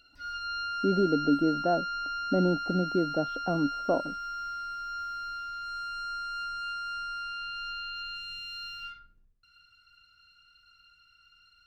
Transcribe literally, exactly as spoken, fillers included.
Vi ville bli gudar, men inte med gudars ansvar.